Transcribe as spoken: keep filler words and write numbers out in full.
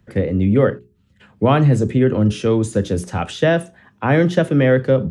in New York. Ron has appeared on shows such as Top Chef, Iron Chef America,